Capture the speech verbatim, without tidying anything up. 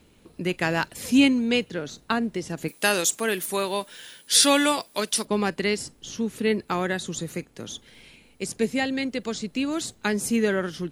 De cada cien metros antes afectados por el fuego, solo ocho coma tres sufren ahora sus efectos. Especialmente positivos han sido los resultados